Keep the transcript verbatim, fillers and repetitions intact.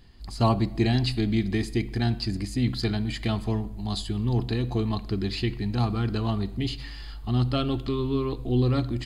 sabit direnç ve bir destek trend çizgisi yükselen üçgen formasyonunu ortaya koymaktadır şeklinde haber devam etmiş. Anahtar noktalar olarak üç